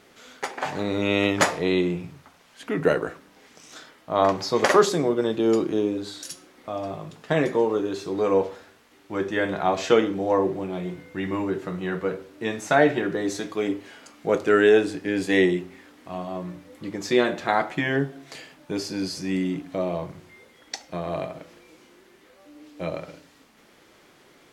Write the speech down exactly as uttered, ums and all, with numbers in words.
and a screwdriver. Um, so the first thing we're going to do is um, kind of go over this a little with you, and I'll show you more when I remove it from here. But inside here, basically what there is is a um, you can see on top here, this is the um, uh, uh,